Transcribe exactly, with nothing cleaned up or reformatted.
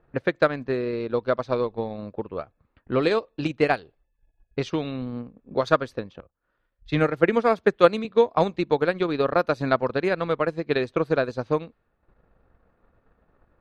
perfectamente lo que ha pasado con Courtois. Lo leo literal. Es un WhatsApp extenso. Si nos referimos al aspecto anímico, a un tipo que le han llovido ratas en la portería, no me parece que le destroce la desazón